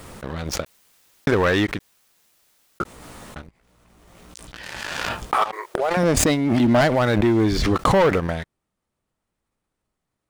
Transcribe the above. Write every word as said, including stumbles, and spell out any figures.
it runs that. Either way, you could. Um, one other thing you might want to do is record a Mac.